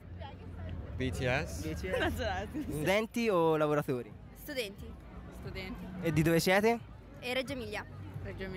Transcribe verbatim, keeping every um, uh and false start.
B T S? B T S. Studenti o lavoratori? Studenti. Studenti. E di dove siete? E Reggio Emilia. Reggio Emilia.